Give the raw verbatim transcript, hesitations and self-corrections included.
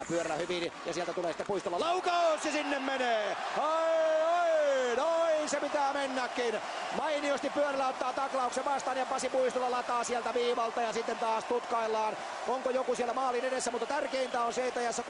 Pyörä hyvin ja sieltä tulee sitten puistolla laukaus ja sinne menee. Ai, ai, noin se pitää mennäkin. Mainiosti Pyörälä ottaa taklauksen vastaan ja Pasi Puistola lataa sieltä viivalta ja sitten taas tutkaillaan. Onko joku siellä maalin edessä, mutta tärkeintä on se, että